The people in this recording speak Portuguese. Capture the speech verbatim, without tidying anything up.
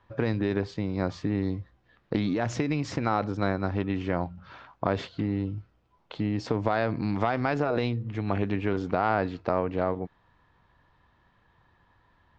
aprender assim a se e a serem ensinados, né, na religião. Eu acho que que isso vai vai mais além de uma religiosidade e tal, de algo.